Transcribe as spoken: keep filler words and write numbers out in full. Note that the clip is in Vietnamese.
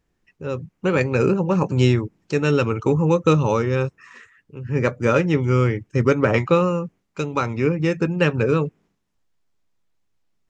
Ờ, mấy bạn nữ không có học nhiều cho nên là mình cũng không có cơ hội ờ, gặp gỡ nhiều người. Thì bên bạn có cân bằng giữa giới tính nam nữ không?